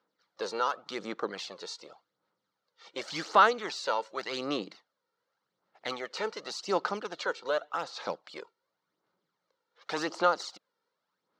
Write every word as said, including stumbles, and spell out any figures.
does not give you permission to steal. If you find yourself with a need and you're tempted to steal, come to the church. Let us help you. Because it's not stealing.